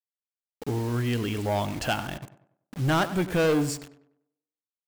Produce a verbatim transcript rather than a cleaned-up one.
really long time. Not because